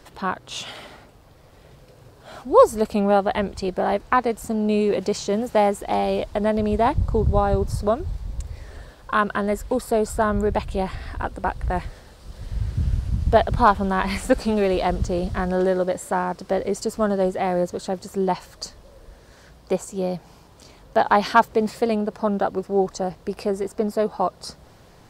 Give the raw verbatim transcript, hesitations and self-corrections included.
The patch was looking rather empty, but I've added some new additions. There's a anemone there called Wild Swan, um, and there's also some Rudbeckia at the back there. But apart from that, it's looking really empty and a little bit sad, but it's just one of those areas which I've just left this year. But I have been filling the pond up with water because it's been so hot